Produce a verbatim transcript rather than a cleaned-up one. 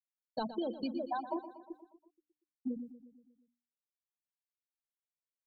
काफी अच्छी थी आप